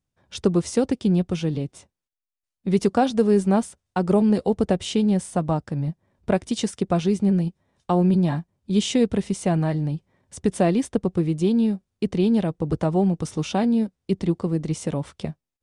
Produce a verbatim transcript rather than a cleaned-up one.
чтобы все-таки не пожалеть. Ведь у каждого из нас огромный опыт общения с собаками, практически пожизненный, а у меня еще и профессиональный, специалиста по поведению и тренера по бытовому послушанию и трюковой дрессировке.